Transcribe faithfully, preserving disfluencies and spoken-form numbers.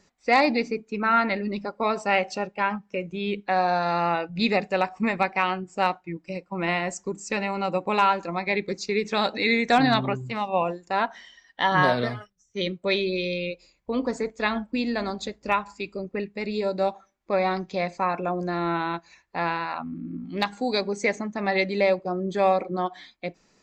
Se hai due settimane, l'unica cosa è cerca anche di eh, vivertela come vacanza più che come escursione una dopo l'altra, magari poi ci ritro- ritorni una Mm, prossima volta. Eh, però vero. sì, poi comunque se è tranquillo, non c'è traffico in quel periodo, puoi anche farla una, ehm, una fuga così a Santa Maria di Leuca un giorno e